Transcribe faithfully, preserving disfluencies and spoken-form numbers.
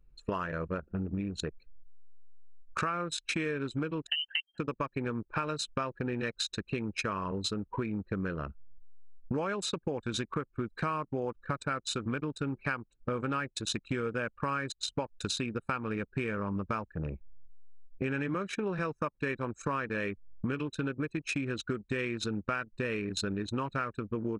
flyover and music. Crowds cheered as Middleton to the Buckingham Palace balcony next to King Charles and Queen Camilla. Royal supporters equipped with cardboard cutouts of Middleton camped overnight to secure their prized spot to see the family appear on the balcony. In an emotional health update on Friday, Middleton admitted she has good days and bad days and is not out of the woods